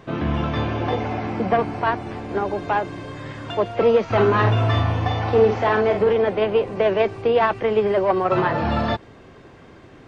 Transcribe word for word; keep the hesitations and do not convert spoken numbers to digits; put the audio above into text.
Дълг път, много път, от тридесет март, ки ми саме дори на девети април излегло роман.